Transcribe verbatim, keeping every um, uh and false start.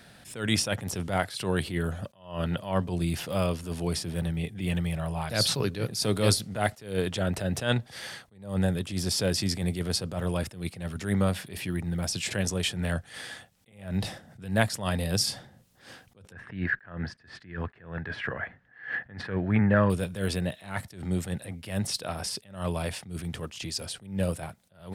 thirty seconds of backstory here on our belief of the voice of enemy, the enemy in our lives. Absolutely do it. So it goes yep. back to John ten ten. We know in that that Jesus says he's going to give us a better life than we can ever dream of, if you're reading the Message translation there. And the next line is, but the thief comes to steal, kill, and destroy. And so we know that there's an active movement against us in our life moving towards Jesus. We know that. Uh,